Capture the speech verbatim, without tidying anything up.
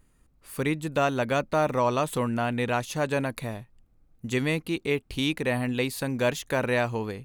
Fridge ਦਾ ਲਗਾਤਾਰ ਰੌਲਾ ਸੁਣਨਾ ਨਿਰਾਸ਼ਾਜਨਕ ਹੈ, ਜਿਵੇਂ ਕਿ ਇਹ ਠੀਕ ਰਹਿਣ ਲਈ ਸੰਘਰਸ਼ ਕਰ ਰਿਹਾ ਹੋਵੇ।